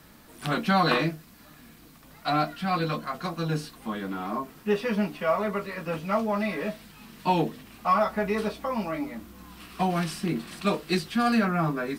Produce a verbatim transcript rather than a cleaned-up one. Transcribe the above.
Hello, Charlie. Uh, Charlie, look, I've got the list for you now. This isn't Charlie, but there's no one here. Oh. I, I could hear the phone ringing. Oh, I see. Look, is Charlie around there? He's,